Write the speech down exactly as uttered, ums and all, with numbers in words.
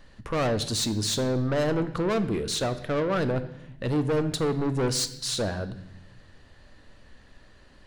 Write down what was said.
surprised to see the same man in Columbia, South Carolina, and he then told me this sad